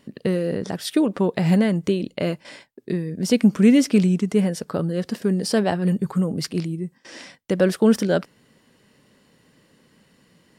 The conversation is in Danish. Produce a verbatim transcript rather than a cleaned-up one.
øh, lagt skjul på, at han er en del af, øh, hvis ikke en politisk elite, det er han så kommet efterfølgende, så i hvert fald en økonomisk elite. Da Berlusconi stillede op